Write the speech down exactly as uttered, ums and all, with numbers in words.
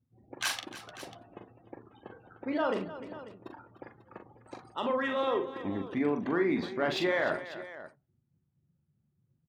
Reloading. I'm a reload. You can feel a breeze, fresh air.